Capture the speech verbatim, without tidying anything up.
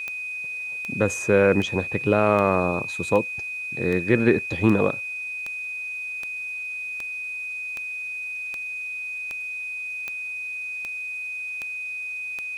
بس آه، مش هنحتاج لها صوصات آه، غير الطحينة بقى.